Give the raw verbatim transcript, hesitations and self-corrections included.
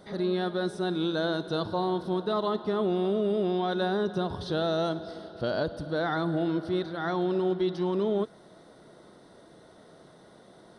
يبسا لا تخاف دركا ولا تخشى فأتبعهم فرعون بجنود